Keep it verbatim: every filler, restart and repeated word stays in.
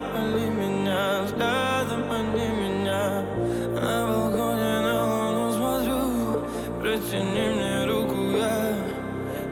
Они меня взглядом, они меня. На балконе на луну смотрю. Протяни мне руку, я